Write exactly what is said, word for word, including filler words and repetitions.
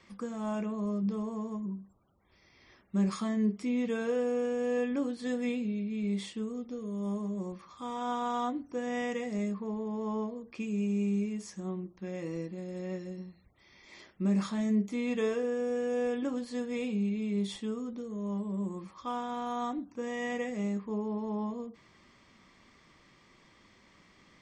garodo merchantire luzvi shudov hampere ho kisampere merchantire luzvi shudov hampere ho